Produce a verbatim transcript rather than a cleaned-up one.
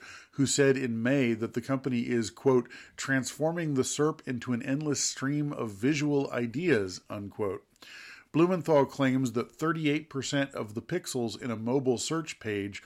who said in May that the company is, quote, transforming the S E R P into an endless stream of visual ideas, unquote. Blumenthal claims that thirty-eight percent of the pixels in a mobile search page